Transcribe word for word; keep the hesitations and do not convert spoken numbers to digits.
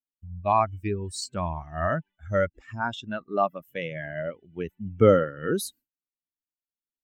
vaudeville star, her passionate love affair with Burrs,